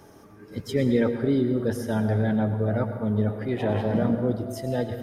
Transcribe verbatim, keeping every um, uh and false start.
Ikiyongera kuri ibi ugasanga biranagora kongera kwijajara ngo igitsina